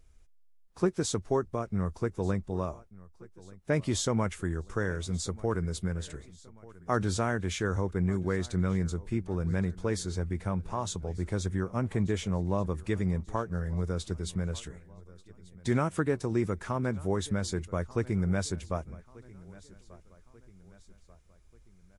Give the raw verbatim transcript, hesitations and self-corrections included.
Click the support button or click the link below. Thank you so much for your prayers and support in this ministry. Our desire to share hope in new ways to millions of people in many places have become possible because of your unconditional love of giving and partnering with us to this ministry. Do not forget to leave a comment voice message by clicking the message button.